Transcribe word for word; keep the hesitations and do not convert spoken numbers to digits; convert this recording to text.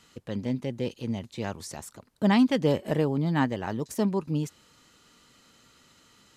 dependente de energia rusească. Înainte de reuniunea de la Luxemburg,